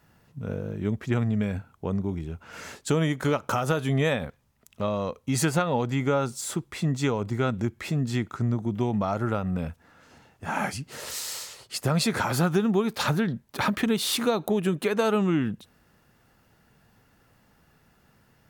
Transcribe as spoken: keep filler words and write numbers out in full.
네, 용필이 형님의 원곡이죠. 저는 그 가사 중에 어, 이 세상 어디가 숲인지 어디가 늪인지 그 누구도 말을 안 내. 야, 이, 이 당시 가사들은 뭐 다들 한편의 시 같고 좀 깨달음을